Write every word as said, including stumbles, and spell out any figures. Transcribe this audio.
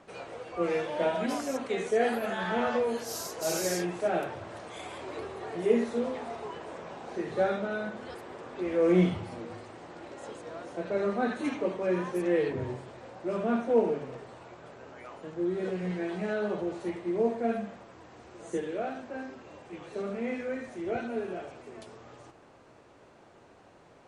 por el camino que te han animado a realizar. Y eso se llama heroísmo. Hasta los más chicos pueden ser héroes, los más jóvenes. Estuvieron engañados o se equivocan, se levantan y son héroes y van adelante.